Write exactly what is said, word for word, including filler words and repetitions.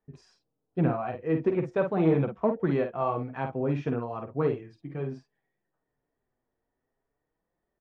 it's, you know, I, I think it's definitely an appropriate um, appellation in a lot of ways, because